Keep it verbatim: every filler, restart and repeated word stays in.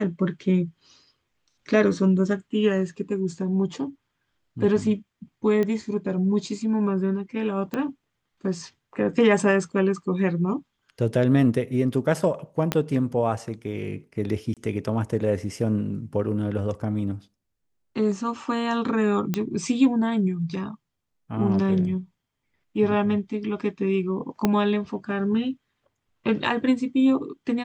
porque, claro, son dos actividades que te gustan mucho, pero Ujú. si puedes disfrutar muchísimo más de una que de la otra, pues creo que ya sabes cuál escoger, ¿no? Totalmente. Y en tu caso, ¿cuánto tiempo hace que, que elegiste, que tomaste la decisión por uno de los dos caminos? Eso fue alrededor, yo, sí, un año ya, Ah, un ok. año. Y Ok. realmente lo que te digo, como al enfocarme, el- al principio yo tenía